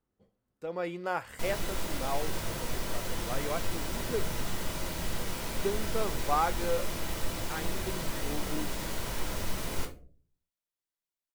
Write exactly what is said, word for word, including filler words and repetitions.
Estamos aí na reta final. E eu acho que nunca vi tanta vaga ainda em jogo